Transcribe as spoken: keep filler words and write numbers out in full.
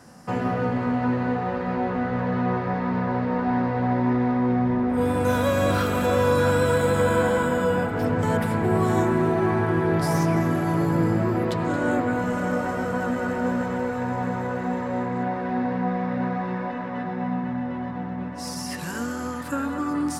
Silver moons